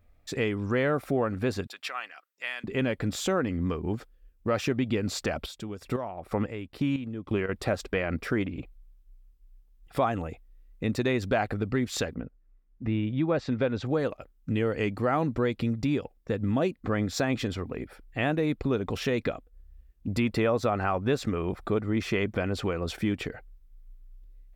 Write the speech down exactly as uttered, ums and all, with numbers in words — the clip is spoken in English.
a rare foreign visit to China, and in a concerning move, Russia begins steps to withdraw from a key nuclear test ban treaty. Finally, in today's Back of the Brief segment, the U S and Venezuela near a groundbreaking deal that might bring sanctions relief and a political shakeup. Details on how this move could reshape Venezuela's future.